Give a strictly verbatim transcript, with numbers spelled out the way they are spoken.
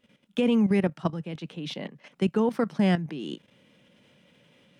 getting rid of public education. They go for Plan B.